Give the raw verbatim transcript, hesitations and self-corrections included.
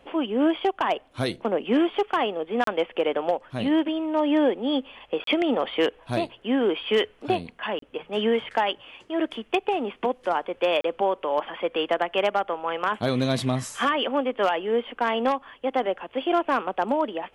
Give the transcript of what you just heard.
府有趣会、はい、この有趣会の字なんですけれども、はい、郵便の郵にえ趣味の趣、はい、で有趣で会ですね、有趣会による切手展にスポットを当ててレポートをさせていただければと思います。はい、お願いします。はい、本日は有趣会の矢田部勝弘さん、また毛利康